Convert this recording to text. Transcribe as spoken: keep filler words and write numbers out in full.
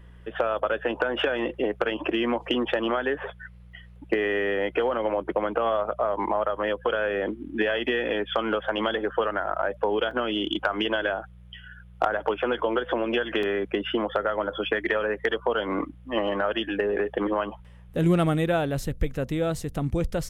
Esa, para esa instancia eh, preinscribimos quince animales que, que, bueno, como te comentaba ahora medio fuera de, de aire, eh, son los animales que fueron a, a Expo Durazno y, y también a la a la exposición del Congreso Mundial que, que hicimos acá con la Sociedad de Criadores de Hereford en, en abril de, de este mismo año. De alguna manera las expectativas están puestas